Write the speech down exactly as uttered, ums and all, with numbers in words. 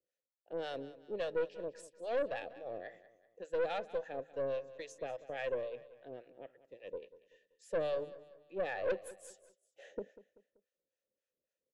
um, you know, they can explore that more, because they also have the Freestyle Friday um, opportunity. So, yeah, it's